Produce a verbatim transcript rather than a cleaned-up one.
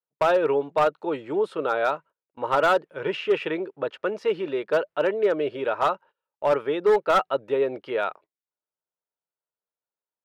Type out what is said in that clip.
उपाय रोमपाद को यूं सुनाया, महाराज ऋष्यशृंग बचपन से ही लेकर अरण्य में ही रहा और वेदों का अध्ययन किया।